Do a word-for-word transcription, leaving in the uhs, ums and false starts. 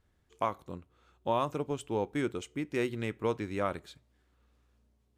Άκτον, ο άνθρωπος του οποίου το σπίτι έγινε η πρώτη διάρρηξη.